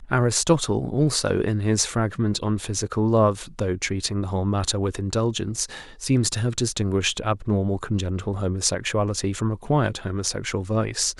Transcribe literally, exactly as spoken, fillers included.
Aristotle also, in his fragment on physical love, though treating the whole matter with indulgence, seems to have distinguished abnormal congenital homosexuality from acquired homosexual vice.